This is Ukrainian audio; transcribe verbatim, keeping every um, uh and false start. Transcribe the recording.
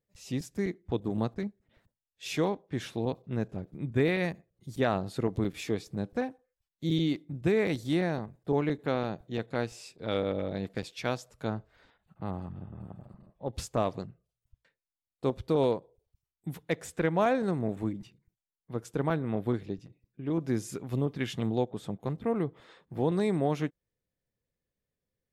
сісти, подумати, що пішло не так, де я зробив щось не те, і де є толіка якась, е, якась частка е, обставин. Тобто в екстремальному виді, в екстремальному вигляді люди з внутрішнім локусом контролю, вони можуть